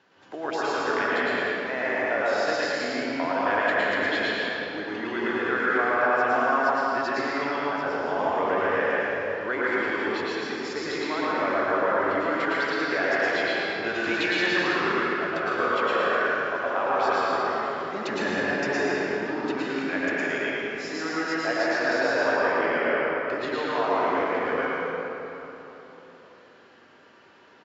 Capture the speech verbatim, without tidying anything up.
Four-cylinder engine and a six-speed automatic transmission. With fewer than thirty-five thousand miles, this vehicle has a long road ahead. Great fuel efficiency saves you money by requiring fewer trips to the gas station. The features include a turbocharger, a power system, internet connectivity, Bluetooth connectivity, Sirius X M satellite radio, digital audio input.